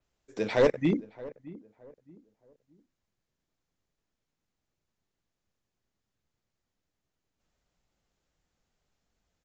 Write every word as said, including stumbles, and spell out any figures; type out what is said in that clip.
الحاجات دي.